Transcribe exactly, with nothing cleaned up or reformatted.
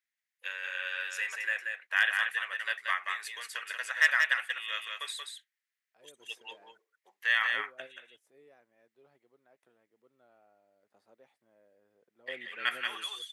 آه زي ماتلاب. انت عارف عندنا ماتلاب عاملين سبونسر لكذا حاجه عندنا في القسم. ايوه بس يعني وبتاع. ايوه ايوه بس ايه يعني دول هيجيبوا لنا اكل، هيجيبوا لنا تصاريح اللي هو البرنامج